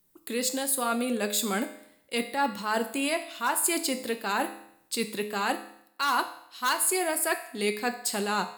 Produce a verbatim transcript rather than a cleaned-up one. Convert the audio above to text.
कृष्णस्वामी लक्ष्मण एकटा भारतीय हास्य चित्रकार, चित्रकार आ हास्य रसक लेखक छलाह।